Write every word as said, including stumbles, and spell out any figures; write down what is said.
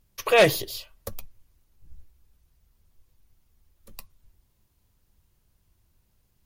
gesprächig.